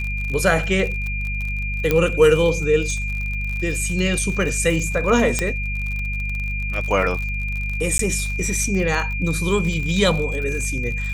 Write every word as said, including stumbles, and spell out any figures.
Vos sabés que tengo recuerdos del, del cine del Super seis. ¿Te acuerdas de ese? Me acuerdo. Ese, ese cine era... Nosotros vivíamos en ese cine.